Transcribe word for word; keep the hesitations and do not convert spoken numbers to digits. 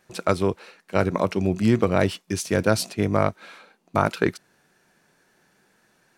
Also gerade im Automobilbereich ist ja das Thema Matrix